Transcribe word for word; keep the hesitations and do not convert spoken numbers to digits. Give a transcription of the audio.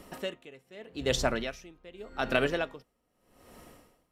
hacer crecer y desarrollar su imperio a través de la construcción